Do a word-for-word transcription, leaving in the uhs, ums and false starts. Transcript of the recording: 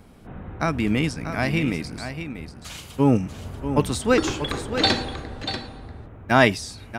That'd be amazing. That'd be I hate amazing. mazes. I hate mazes. Boom. Boom. Oh, it's a switch. Oh, it's a switch. Nice.